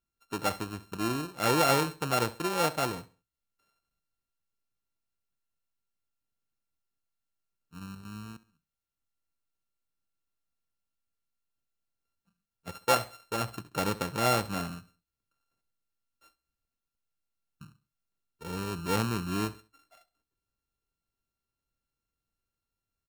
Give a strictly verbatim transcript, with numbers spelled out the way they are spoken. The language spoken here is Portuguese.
Você gosta de frio. Aí, aí você mora frio ou é calor? Hum, é forte, forte de quarenta graus, mano. Ô, Deus me livre.